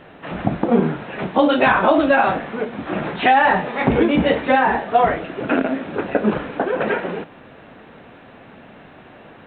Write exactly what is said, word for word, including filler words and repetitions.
Hold him down, hold him down. Chair. We need this chair. Sorry.